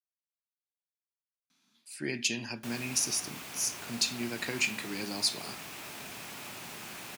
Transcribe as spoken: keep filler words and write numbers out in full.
Friedgen had many assistants continue their coaching careers elsewhere.